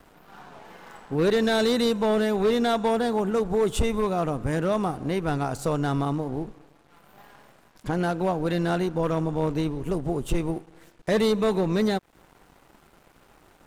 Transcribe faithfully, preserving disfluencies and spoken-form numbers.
Vedana lady bone, Vedana bone, look for Chibu out of Peroma, Nebanga, Sona Mamu. Can I go out with an alley bottom about the look for Chibu? Eddie Bogo, Minya.